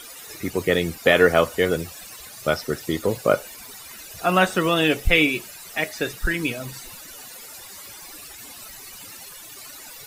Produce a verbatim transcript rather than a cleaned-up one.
to people getting better healthcare than less rich people, but unless they're willing to pay excess premiums.